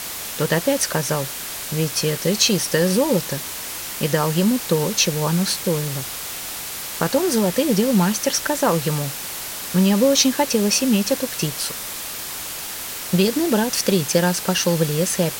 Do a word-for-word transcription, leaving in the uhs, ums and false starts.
Тот опять сказал: «Ведь это чистое золото», и дал ему то, чего оно стоило. Потом золотых дел мастер сказал ему: «Мне бы очень хотелось иметь эту птицу». Бедный брат в третий раз пошел в лес и